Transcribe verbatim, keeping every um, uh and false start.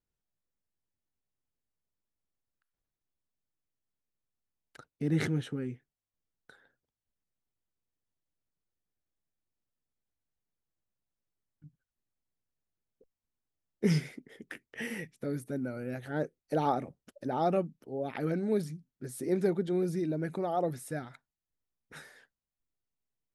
هي رخمة شوية. طب استنى اقول لك حاجة. العقرب. العقرب هو حيوان موزي، بس امتى ما يكونش موزي؟ لما يكون عقرب الساعة.